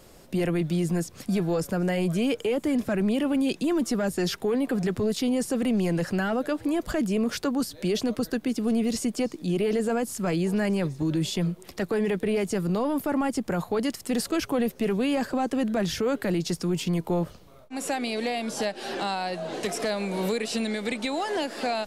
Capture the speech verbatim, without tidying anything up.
Первый бизнес. Его основная идея – это информирование и мотивация школьников для получения современных навыков, необходимых, чтобы успешно поступить в университет и реализовать свои знания в будущем. Такое мероприятие в новом формате проходит в Тверской школе впервые и охватывает большое количество учеников. Мы сами являемся, так скажем, выращенными в регионах.